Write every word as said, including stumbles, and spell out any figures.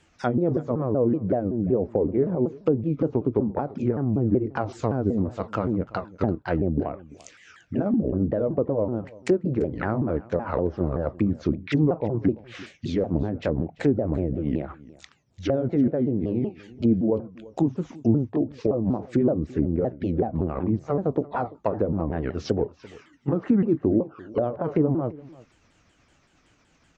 Hanya bersama lidah Geoforge harus pergi ke suatu tempat yang menjadi asal dan masakannya akan ayam buat. Namun dalam pertolongan ketiganya mereka harus menghadapi sejumlah konflik yang mengancam kedamaian dunia. Jalan cerita ini dibuat khusus untuk format film sehingga tidak mengalami salah satu part pada manganya tersebut. Meski begitu, latar film